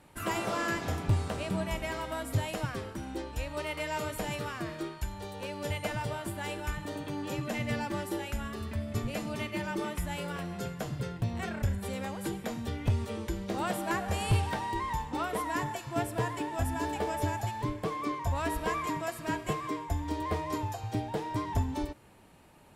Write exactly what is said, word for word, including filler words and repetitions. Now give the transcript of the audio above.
Taiwan, Ibu Nedela bos Taiwan, Ibu Nedela bos Taiwan, Ibu Nedela bos Taiwan, Ibu Nedela bos Taiwan, Ibu Nedela bos Taiwan. R C B musik. Bos batik, bos batik, bos batik, bos batik, bos batik, bos batik, bos batik.